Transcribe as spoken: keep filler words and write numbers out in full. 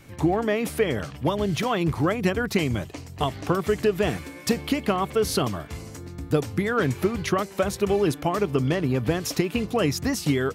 gourmet fare while enjoying great entertainment. A perfect event to kick off the summer. The Beer and Food Truck Festival is part of the many events taking place this year